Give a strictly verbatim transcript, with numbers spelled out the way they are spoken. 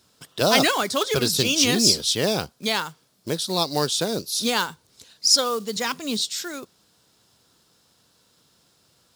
Up. I know. I told you but it was it's genius. Ingenious, yeah. Yeah. Makes a lot more sense. Yeah. So the Japanese troop